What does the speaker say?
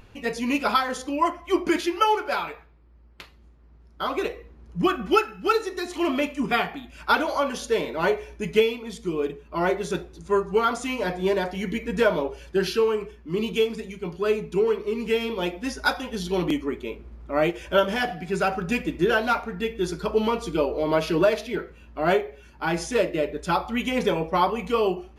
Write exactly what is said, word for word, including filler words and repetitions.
that's unique, a higher score, you bitch and moan about it. I don't get it. What what what is it that's gonna make you happy? I don't understand. All right, the game is good. All right, there's a for what I'm seeing at the end after you beat the demo, they're showing mini games that you can play during in game. Like this, I think this is gonna be a great game. All right, and I'm happy because I predicted. Did I not predict this a couple months ago on my show last year? All right, I said that the top three games that will probably go